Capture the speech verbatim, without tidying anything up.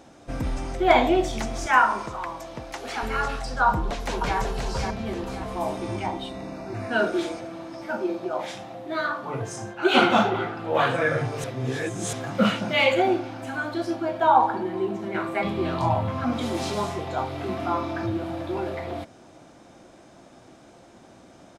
对，因为其实像呃，我想大家都知道，很多作家在做相片的时候，灵感学会特别特别有。那我也是，我晚上有很多也是。对，所以常常就是会到可能凌晨两三点哦，他们就很希望可以找个地方，可能有很多人可以。